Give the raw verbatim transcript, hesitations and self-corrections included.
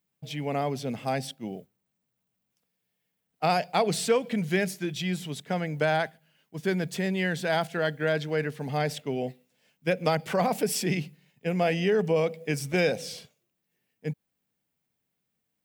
when I was in high school. I, I was so convinced that Jesus was coming back within the ten years after I graduated from high school that my prophecy in my yearbook is this.